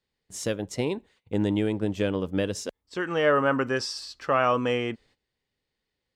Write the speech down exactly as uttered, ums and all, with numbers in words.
seventeen in the New England Journal of Medicine. Certainly I remember this trial made